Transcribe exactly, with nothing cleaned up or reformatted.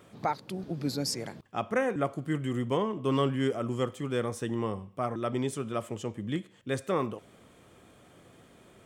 partout où besoin sera. Après la coupure du ruban donnant lieu à l'ouverture des renseignements par la ministre de la fonction publique, les stands